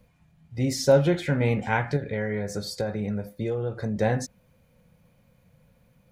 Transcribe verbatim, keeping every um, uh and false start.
These subjects remain active areas of study in the field of condensed